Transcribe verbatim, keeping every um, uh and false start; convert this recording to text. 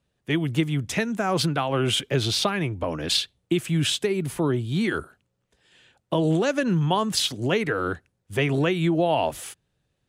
They would give you ten thousand dollars as a signing bonus if you stayed for a year. Eleven months later, they lay you off.